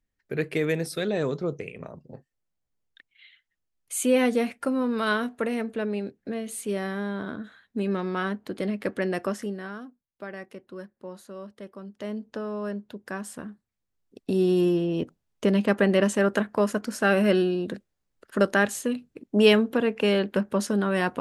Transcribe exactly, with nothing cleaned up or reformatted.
Pero es que Venezuela es otro tema, po. Sí, allá es como más, por ejemplo, a mí me decía mi mamá, tú tienes que aprender a cocinar para que tu esposo esté contento en tu casa. Y tienes que aprender a hacer otras cosas, tú sabes, el frotarse bien para que tu esposo no vea